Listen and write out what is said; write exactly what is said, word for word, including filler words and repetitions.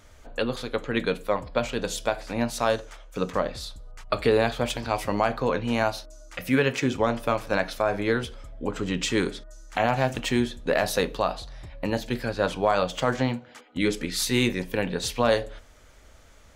It looks like a pretty good phone, especially the specs on the inside for the price. Okay, the next question comes from Michael, and he asks, if you had to choose one phone for the next five years, which would you choose? And I'd have to choose the S eight Plus, and that's because it has wireless charging, U S B C, the Infinity display,